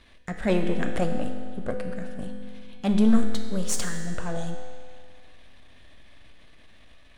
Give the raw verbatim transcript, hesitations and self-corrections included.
I pray you do not thank me, he broke in gruffly, and do not waste time in parleying.